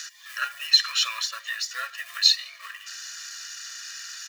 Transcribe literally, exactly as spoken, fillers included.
Dal disco sono stati estratti due singoli.